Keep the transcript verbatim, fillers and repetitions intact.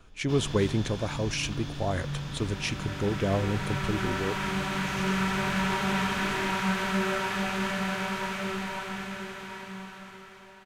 She was waiting till the house should be quiet, so that she could go down and complete her work.